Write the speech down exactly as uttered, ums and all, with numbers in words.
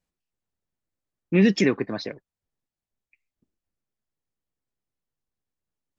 ねずっちで送ってましたよ。